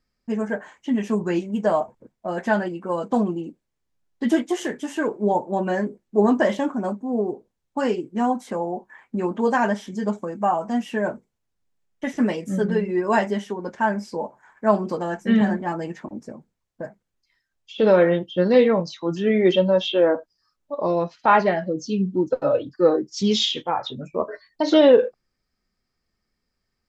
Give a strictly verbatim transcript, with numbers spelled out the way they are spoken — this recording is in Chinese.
可以说是甚至是唯一的呃这样的一个动力。对，就就是就是我我们我们本身可能不会要求有多大的实际的回报，但是这是每一次对于外界事物的探索，让我们走到了今天的这样的一个成就。对，是的，人人类这种求知欲真的是呃发展和进步的一个基石吧，只能说。但是